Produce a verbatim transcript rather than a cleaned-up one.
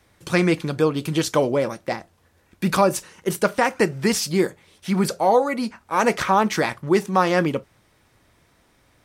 playmaking ability can just go away like that. Because it's the fact that this year, he was already on a contract with Miami to